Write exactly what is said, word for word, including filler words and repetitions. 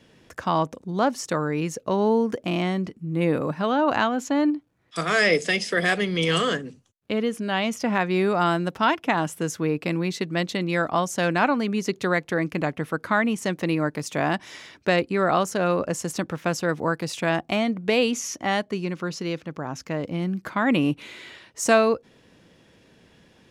It's called Love Stories, Old and New. Hello, Allison. Hi, thanks for having me on. It is nice to have you on the podcast this week. And we should mention you're also not only music director and conductor for Kearney Symphony Orchestra, but you are also assistant professor of orchestra and bass at the University of Nebraska in Kearney. So